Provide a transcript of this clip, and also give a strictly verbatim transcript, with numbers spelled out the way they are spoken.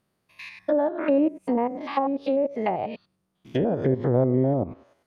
Hello, Ethan. How are you today? Yeah, thanks for having me on.